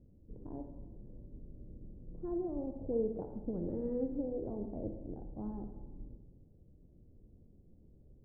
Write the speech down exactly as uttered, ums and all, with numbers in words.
ถ้าเราคุยกับหัวหน้าให้ลองไปแบบว่า